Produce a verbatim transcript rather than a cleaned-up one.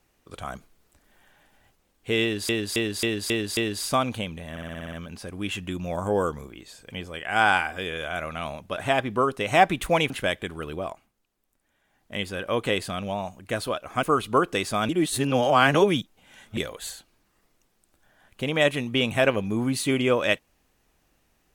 at the time. His his his his his his son came to him and said, "We should do more horror movies." And he's like, "Ah, I don't know." But Happy Birthday, Happy twenty-first did really well. And he said, "Okay, son. Well, guess what? First birthday, son. You do no I know videos." Can you imagine being head of a movie studio at